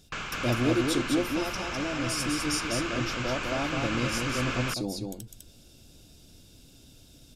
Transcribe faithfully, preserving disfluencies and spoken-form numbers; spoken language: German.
Er wurde zum Urvater aller Mercedes-Renn- und Sportwagen der nächsten Generation.